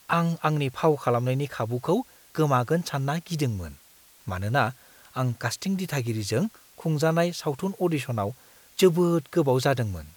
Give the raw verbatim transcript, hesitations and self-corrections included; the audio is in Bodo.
आं आंनि फाव खालामनायनि खाबुखौ गोमागोन सानना गिदोंमोन, मानोना आं कास्टिं दिथागिरिजों खुंजानाय सावथुन अडिशनाव जोबोद गोबाव जादोंमोन।